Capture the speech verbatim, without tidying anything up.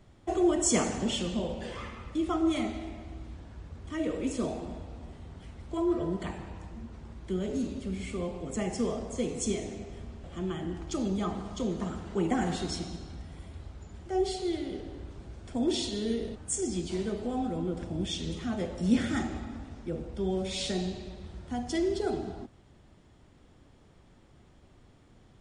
他跟我讲的时候，一方面他有一种光荣感、得意，就是说我在做这一件还蛮重要、重大、伟大的事情。但是同时自己觉得光荣的同时，他的遗憾有多深？他真正